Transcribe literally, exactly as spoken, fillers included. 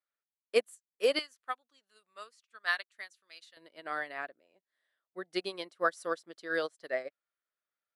It's it is probably the most dramatic transformation in our anatomy. We're digging into our source materials today.